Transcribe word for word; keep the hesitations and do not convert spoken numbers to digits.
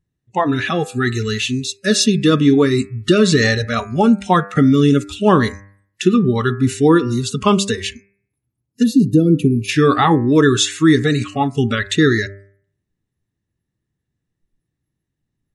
Department of Health regulations, S C W A does add about one part per million of chlorine to the water before it leaves the pump station. This is done to ensure our water is free of any harmful bacteria.